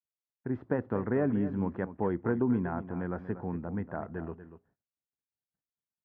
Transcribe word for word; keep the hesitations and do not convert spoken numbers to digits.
rispetto al realismo che ha poi predominato nella seconda metà dell'Ottocento.